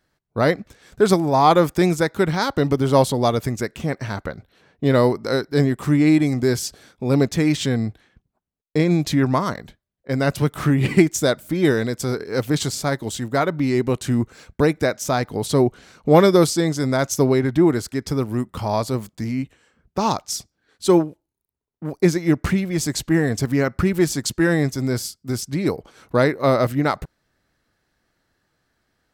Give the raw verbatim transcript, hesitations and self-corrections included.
right? There's a lot of things that could happen, but there's also a lot of things that can't happen, you know, and you're creating this limitation into your mind. And that's what creates that fear. And it's a, a vicious cycle. So you've got to be able to break that cycle. So one of those things, and that's the way to do it, is get to the root cause of the thoughts. So is it your previous experience? Have you had previous experience in this, this deal, right? Uh, of you not